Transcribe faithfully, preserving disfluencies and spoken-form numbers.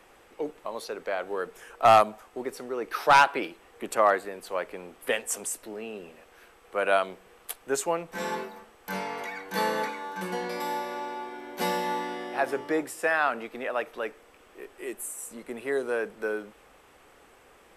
oh, I almost said a bad word. Um, we'll get some really crappy guitars in so I can vent some spleen. But um, this one has a big sound. You can hear like like it's you can hear the the